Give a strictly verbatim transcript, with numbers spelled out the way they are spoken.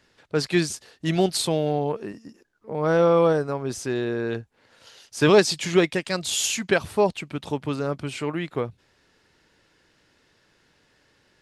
Parce que s- il monte son. Ouais, ouais, ouais, non, mais c'est. C'est vrai, si tu joues avec quelqu'un de super fort, tu peux te reposer un peu sur lui, quoi.